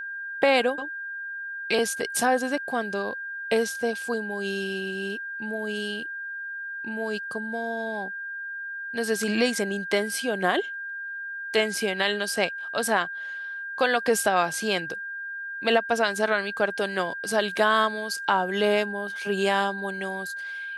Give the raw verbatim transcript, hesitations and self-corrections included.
Pero, este, ¿sabes desde cuándo este fui muy, muy, muy como, no sé si le dicen intencional, tensional, no sé, o sea, con lo que estaba haciendo? Me la pasaba encerrada en mi cuarto, no, salgamos, hablemos, riámonos.